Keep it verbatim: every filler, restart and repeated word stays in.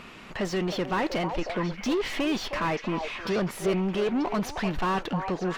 Persönliche Weiterentwicklung, die Fähigkeiten, die uns Sinn geben, uns privat und beruflich